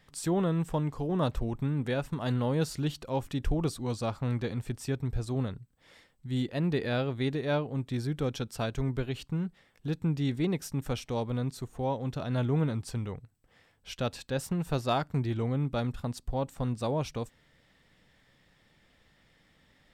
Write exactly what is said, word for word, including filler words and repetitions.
Obduktionen von Corona-Toten werfen ein neues Licht auf die Todesursachen der infizierten Personen. Wie N D R, W D R und die Süddeutsche Zeitung berichten, litten die wenigsten Verstorbenen zuvor unter einer Lungenentzündung. Stattdessen versagten die Lungen beim Transport von Sauerstoff.